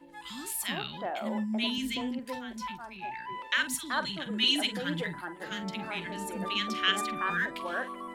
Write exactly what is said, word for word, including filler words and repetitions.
also, also an amazing, amazing content, content creator. creator. Absolutely, Absolutely amazing, amazing content, content creator. Does some fantastic, fantastic work. work.